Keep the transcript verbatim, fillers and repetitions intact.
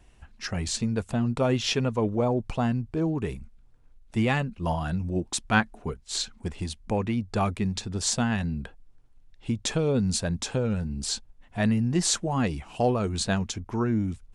tracing the foundation of a well-planned building. The antlion walks backwards with his body dug into the sand. He turns and turns, and in this way hollows out a groove